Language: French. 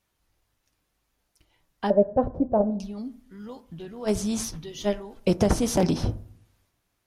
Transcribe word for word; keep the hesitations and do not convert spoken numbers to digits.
Avec parties par millions, l'eau de l'oasis de Jalo est assez salée.